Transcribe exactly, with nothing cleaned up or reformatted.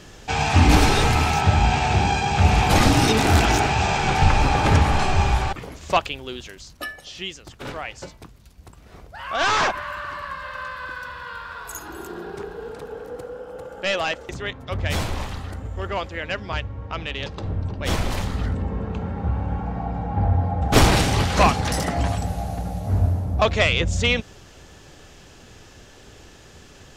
Fucking losers. Jesus Christ. Ah! Bay life. It's right. Okay. We're going through here. Never mind. I'm an idiot. Wait. Fuck. Okay, it seems